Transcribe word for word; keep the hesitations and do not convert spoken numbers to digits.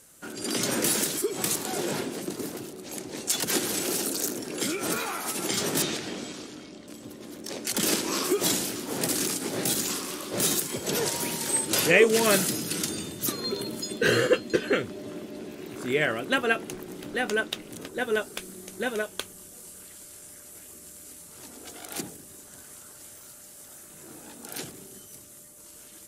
Day one. Sierra, level up, level up, level up, level up.